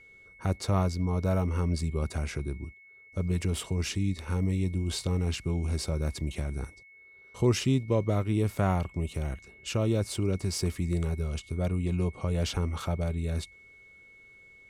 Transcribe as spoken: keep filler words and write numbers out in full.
حتی از مادرم هم زیباتر شده بود و به جز خورشید همه دوستانش به او حسادت می کردند. خورشید با بقیه فرق می کرد. شاید صورت سفیدی نداشت و روی لب‌هایش هم خبری از